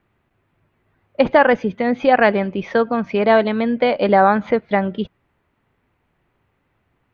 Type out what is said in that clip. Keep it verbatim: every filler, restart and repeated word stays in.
Esta resistencia ralentizó considerablemente el avance franquista.